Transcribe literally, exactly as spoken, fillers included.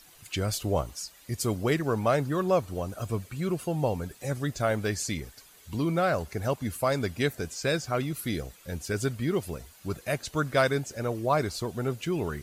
Just once. It's a way to remind your loved one of a beautiful moment every time they see it. Blue Nile can help you find the gift that says how you feel and says it beautifully. With expert guidance and a wide assortment of jewelry,